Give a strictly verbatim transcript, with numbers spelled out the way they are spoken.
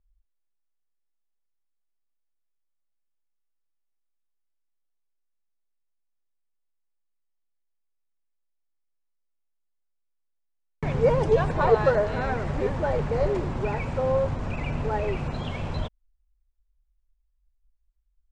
Yeah, he's hyper. He's like very wrestled, like